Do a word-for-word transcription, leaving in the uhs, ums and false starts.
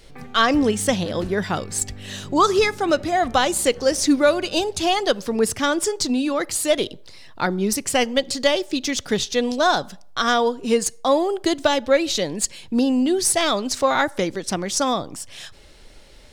I'm Lisa Hale, your host. We'll hear from a pair of bicyclists who rode in tandem from Wisconsin to New York City. Our music segment today features Christian Love, how his own good vibrations mean new sounds for our favorite summer songs.